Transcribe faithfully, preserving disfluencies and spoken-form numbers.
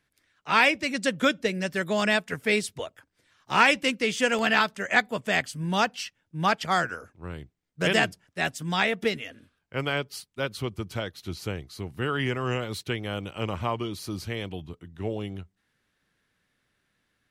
I think it's a good thing that they're going after Facebook. I think they should have went after Equifax much, much harder. Right. But and, that's that's my opinion. And that's that's what the text is saying. So very interesting on, on how this is handled going